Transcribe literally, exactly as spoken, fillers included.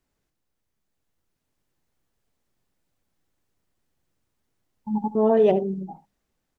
Oh ya, iya.